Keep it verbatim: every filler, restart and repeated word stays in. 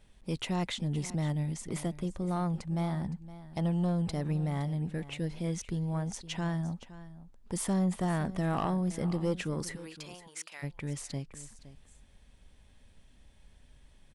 The attraction of these manners is that they belong to man, and are known to every man in virtue of his being once a child. Besides that, there are always individuals who retain these characteristics.